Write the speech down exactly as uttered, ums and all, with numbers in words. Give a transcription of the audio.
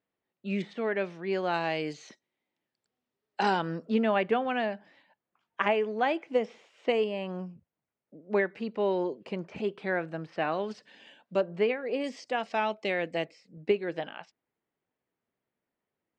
you sort of realize, um, you know, I don't want to, I like this saying where people can take care of themselves, but there is stuff out there that's bigger than us.